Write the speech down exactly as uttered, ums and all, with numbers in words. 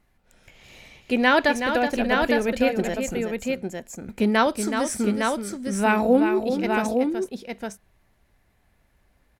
Genau das genau bedeutet das, genau Prioritäten, das setzen. Prioritäten setzen. Genau, genau zu wissen, genau zu wissen warum, warum, ich, etwas, warum etwas, ich etwas